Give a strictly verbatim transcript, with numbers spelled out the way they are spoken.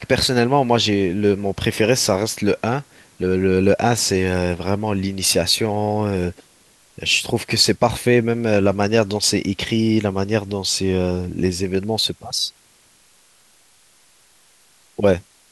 Personnellement, moi, j'ai le mon préféré, ça reste le un. Le, le, le un, c'est euh, vraiment l'initiation. euh, je trouve que c'est parfait, même euh, la manière dont c'est écrit, la manière dont c'est, euh, les événements se passent. Ouais.